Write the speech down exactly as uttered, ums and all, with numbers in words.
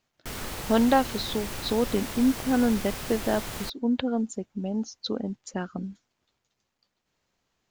Honda versucht so den internen Wettbewerb des unteren Segments zu entzerren.